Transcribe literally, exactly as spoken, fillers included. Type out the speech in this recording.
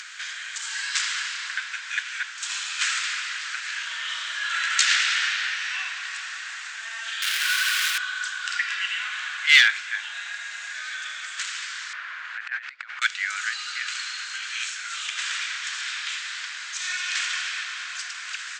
Yeah, yeah. I, I think I've got you already, yeah.